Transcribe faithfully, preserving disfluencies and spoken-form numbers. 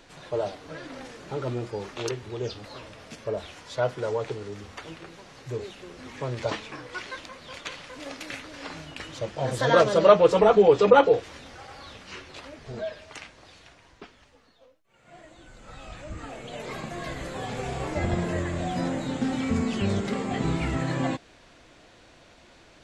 voilà an ka min fɔ o de o de voilà saa fila waati min don fɔni ta sabra bɔ sabra bɔ sabra bɔ